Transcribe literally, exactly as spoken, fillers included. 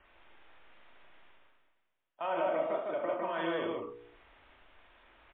Ah, la plaza, la plaza mayor.